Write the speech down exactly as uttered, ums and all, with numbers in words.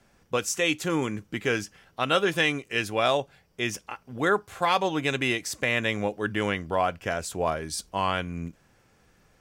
But stay tuned, because another thing as well is we're probably going to be expanding what we're doing broadcast-wise on